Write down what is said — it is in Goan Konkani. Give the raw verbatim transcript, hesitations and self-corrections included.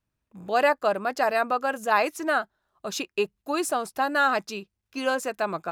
बऱ्या कर्मचाऱ्यांबगर जायच ना अशी एक्कूय संस्था ना हाची किळस येता म्हाका.